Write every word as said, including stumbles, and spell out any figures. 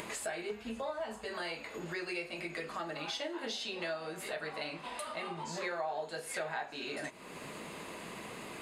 excited people has been like really, I think, a good combination, because she knows everything and we're all just so happy. And